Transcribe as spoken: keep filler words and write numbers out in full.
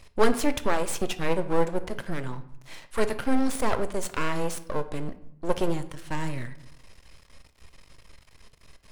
Once or twice he tried a word with the colonel, for the colonel sat with his eyes open, looking at the fire.